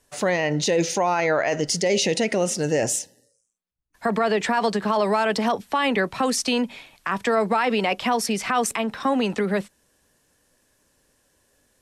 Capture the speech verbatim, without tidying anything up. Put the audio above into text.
friend Joe Fryer at the Today Show. Take a listen to this. Her brother traveled to Colorado to help find her, posting, after arriving at Kelsey's house and combing through her